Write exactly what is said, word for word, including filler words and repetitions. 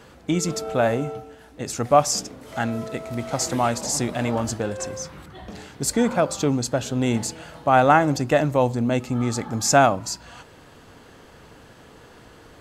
Easy to play, it's robust and it can be customised to suit anyone's abilities. The Skoog helps children with special needs by allowing them to get involved in making music themselves.